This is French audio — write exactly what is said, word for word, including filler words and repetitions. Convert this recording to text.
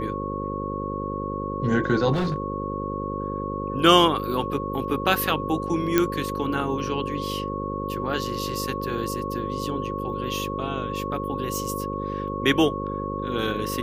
Mieux que Zardoz? Non, on peut, on peut pas faire beaucoup mieux que ce qu'on a aujourd'hui. Tu vois, j'ai, j'ai cette, cette vision du progrès. Je suis pas, je suis pas progressiste. Mais bon, euh, c'est